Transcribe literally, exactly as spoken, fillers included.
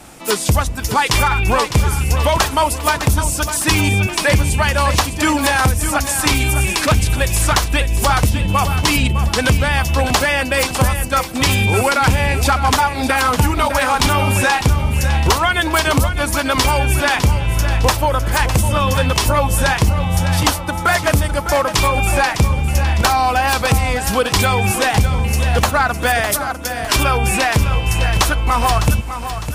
The rusted pipe cockroaches, voted most likely to succeed. David's right, all she do now is succeed. Clutch click, suck dick while she puff weed. In the bathroom, band-aids on her stuffed knees. With her hand, chop a mountain down, you know where her nose at. Running with them hookers and them hoes at. Before the pack sold in the Prozac. She used to beg a nigga for the Prozac. Now all I ever hear is where the doug's at. The Prada bag, clothes at. Took my heart.